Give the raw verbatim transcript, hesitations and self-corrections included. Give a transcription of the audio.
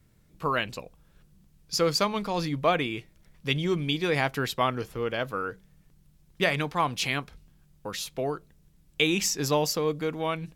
parental. So if someone calls you buddy, then you immediately have to respond with whatever. Yeah, no problem, champ. Or sport. Ace is also a good one.